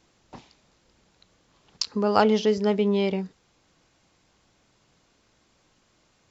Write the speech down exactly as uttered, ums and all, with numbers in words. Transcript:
была ли жизнь на венере